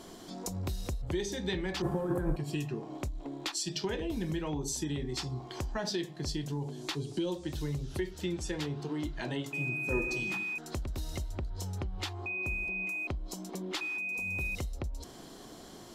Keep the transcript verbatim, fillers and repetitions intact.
Visit the Metropolitan Cathedral. Situated in the middle of the city, this impressive cathedral was built between fifteen seventy-three and eighteen thirteen.